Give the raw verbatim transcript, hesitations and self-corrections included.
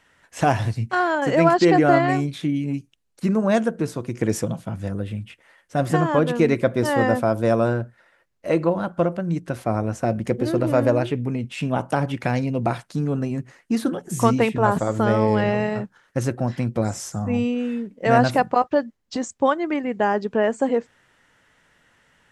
sabe? Ah, Você eu tem que acho ter que ali uma até. mente que não é da pessoa que cresceu na favela, gente. Sabe? Você não pode Cara, querer que a pessoa da é. favela. É igual a própria Anitta fala, sabe? Que a pessoa da favela Uhum. acha bonitinho, a tarde caindo, barquinho. nem- Isso não existe na Contemplação é. favela. Essa contemplação. Sim, eu Né? Na... acho que a própria disponibilidade para essa